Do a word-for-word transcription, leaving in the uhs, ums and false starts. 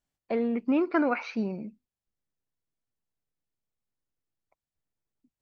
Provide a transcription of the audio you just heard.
الاتنين كانوا وحشين.